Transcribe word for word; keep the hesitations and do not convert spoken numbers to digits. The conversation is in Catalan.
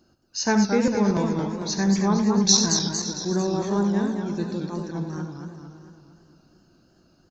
Sant Pere bon home, Sant Joan bon sant, cura la ronya i de tot altre mal.